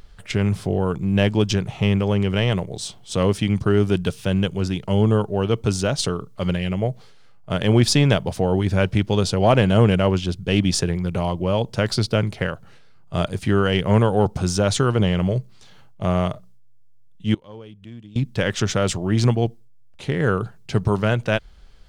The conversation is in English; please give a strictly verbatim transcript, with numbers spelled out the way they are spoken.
for negligent handling of animals. So if you can prove the defendant was the owner or the possessor of an animal, uh, and we've seen that before. We've had people that say, well, I didn't own it, I was just babysitting the dog. Well, Texas doesn't care. Uh, if you're a owner or possessor of an animal, uh, you owe a duty to exercise reasonable care to prevent that